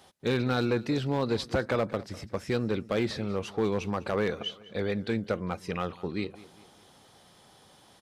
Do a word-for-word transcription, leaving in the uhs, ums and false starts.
En atletismo destaca la participación del país en los Juegos Macabeos, evento internacional judío.